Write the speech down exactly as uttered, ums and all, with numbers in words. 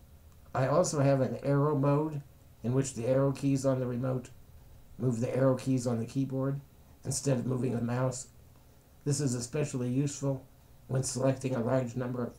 I also have an arrow mode in which the arrow keys on the remote move the arrow keys on the keyboard instead of moving the mouse. This is especially useful when selecting a large number of